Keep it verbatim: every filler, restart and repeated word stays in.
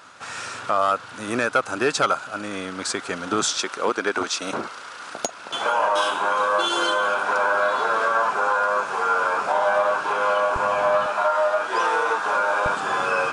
아 이내 다 단대차라 아니 믹스케 멘도스 책 어디에 도치